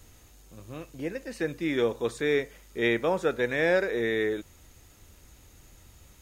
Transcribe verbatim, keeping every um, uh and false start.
Uh-huh. Y en este sentido, José, eh, vamos a tener... Eh,